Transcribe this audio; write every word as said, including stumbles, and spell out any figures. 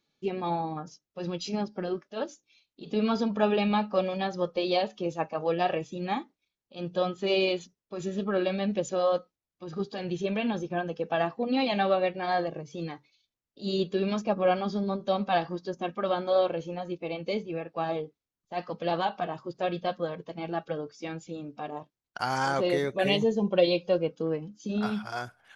hicimos pues muchísimos productos y tuvimos un problema con unas botellas que se acabó la resina. Entonces, pues ese problema empezó pues justo en diciembre, nos dijeron de que para junio ya no va a haber nada de resina y tuvimos que apurarnos un montón para justo estar probando resinas diferentes y ver cuál se acoplaba para justo ahorita poder tener la producción sin parar. Ah, ok, Entonces, ok. bueno, ese es un proyecto que tuve. Sí, Ajá.